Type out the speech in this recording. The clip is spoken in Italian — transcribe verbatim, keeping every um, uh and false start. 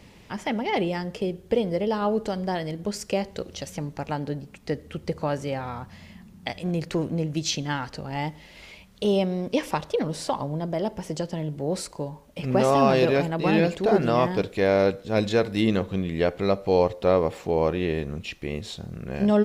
Ah, sai, magari anche prendere l'auto, andare nel boschetto, cioè stiamo parlando di tutte, tutte cose a- eh, nel tuo, nel vicinato, eh, e, e a farti, non lo so, una bella passeggiata nel bosco. E questa è No, una, in, be- è rea- una in buona realtà no, abitudine, eh. perché ha, ha il giardino, quindi gli apre la porta, va fuori e non ci pensa. Non è- Non